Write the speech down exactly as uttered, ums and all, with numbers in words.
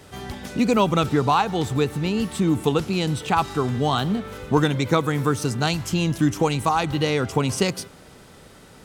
You can open up your Bibles with me to Philippians chapter one. We're going to be covering verses nineteen through twenty-five today, or twenty-six.